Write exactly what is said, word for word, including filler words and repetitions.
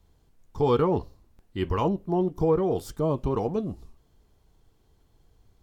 Kårå. Iblant må en kåre åska til rommen.